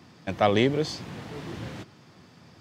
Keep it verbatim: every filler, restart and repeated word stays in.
cinquenta libras.